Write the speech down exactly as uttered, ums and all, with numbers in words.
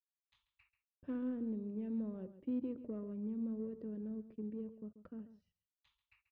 Paa ni mnyama wa pili kwa wanyama wote wanaokimbia kwa kasi.